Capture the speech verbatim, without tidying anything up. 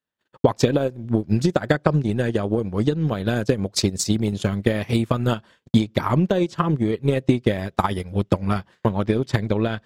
或者咧，唔知大家今年咧又會唔會因為咧即係目前市面上嘅氣氛啦，而減低參與呢一啲嘅大型活動啦。我哋都請到咧